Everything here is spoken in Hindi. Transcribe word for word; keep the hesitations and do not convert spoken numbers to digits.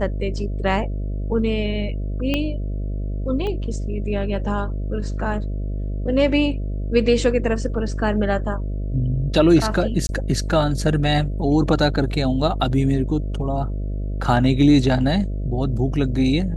सत्यजीत राय, उन्हें भी उन्हें किस लिए दिया गया था पुरस्कार? उन्हें भी विदेशों की तरफ से पुरस्कार मिला था चलो इसका काफी। इसका इसका आंसर मैं और पता करके आऊंगा। अभी मेरे को थोड़ा खाने के लिए जाना है, बहुत भूख लग गई है।